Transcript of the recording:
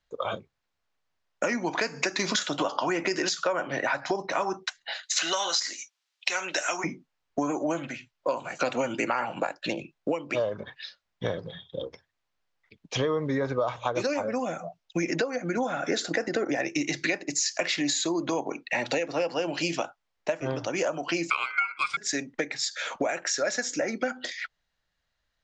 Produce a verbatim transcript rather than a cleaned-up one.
ايوه بجد ده فرصه تبقى قويه جدا لسه كمان هتورك اوت فلولسلي جامده قوي. ويمبي اوه ماي جاد ويمبي معاهم بقى اثنين ويمبي يا يا تري ويمبي دي هتبقى احلى حاجه يقدروا يعملوها ويقدروا يعملوها يا اسطى بجد يقدروا يعني بجد اتس اكشلي سو دوبل يعني بطريقه بطريقه بطريقه مخيفه تعرف بطريقه مخيفه بيكس واكس اساس لعيبه